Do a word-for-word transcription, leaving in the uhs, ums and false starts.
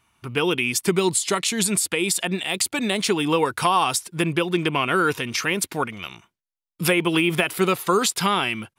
Abilities to build structures in space at an exponentially lower cost than building them on Earth and transporting them. They believe that for the first time,